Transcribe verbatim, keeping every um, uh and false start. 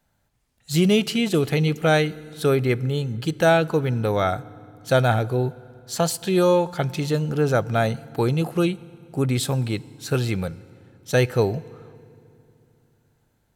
जिनैथि जौथाइनिफ्राय जयदेवनि गीता ग'विंदआ जानो हागौ शास्त्रीय खान्थिजों रोजाबनाय बयनिख्रुइ गुदि संगीत सोरजिमोन, जायखौ